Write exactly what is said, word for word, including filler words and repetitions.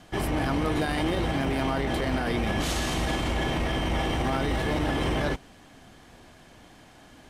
इसमें हम लोग जाएंगे, लेकिन अभी हमारी ट्रेन आई नहीं। हमारी ट्रेन अभी घर